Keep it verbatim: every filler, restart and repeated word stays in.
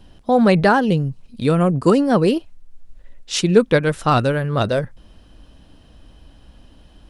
"Oh, my darling, you're not going away?" She looked at her father and mother.